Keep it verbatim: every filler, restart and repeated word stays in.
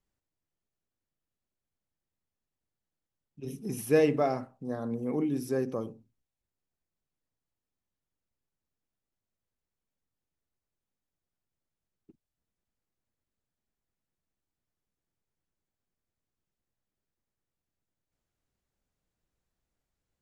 إز- ازاي بقى يعني؟ قول لي ازاي طيب.